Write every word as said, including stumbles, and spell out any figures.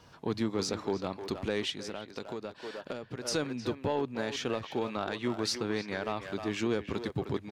od jugozahoda toplejši zrak, tako da predvsem dopoldne še lahko na jugu Slovenije rahlo dežuje proti